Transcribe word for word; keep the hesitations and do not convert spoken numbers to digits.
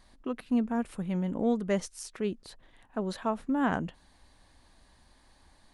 looking about for him in all the best streets. I was half mad.